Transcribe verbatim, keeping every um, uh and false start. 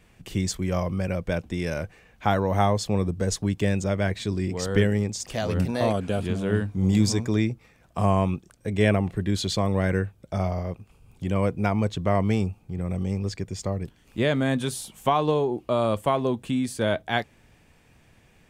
Keith, we all met up at the uh, High Roll House, one of the best weekends I've actually Word. experienced. Cali Word. Connect. Oh, definitely. Yes, sir. Musically. Mm-hmm. Um, again, I'm a producer, songwriter. Uh, you know what? Not much about me. You know what I mean? Let's get this started. Yeah, man. Just follow uh, follow Keith at, at